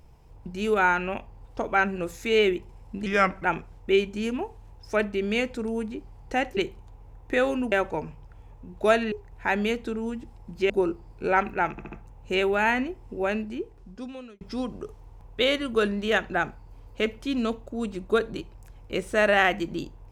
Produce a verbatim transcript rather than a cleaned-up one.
diwano toɓan no feewi ndiyam ɗam ɓeydimo fodde meturuji tati pewnu jeegom golle ha meturuji jeegol lamɗam hewani wondi dumuno juɗɗo ɓeydugol ndiyam ɗam hefti nokkuji goɗɗi e saraji ɗi